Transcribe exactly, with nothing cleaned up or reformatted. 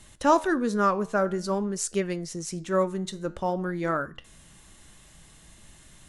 Telford was not without his own misgivings as he drove into the Palmer yard.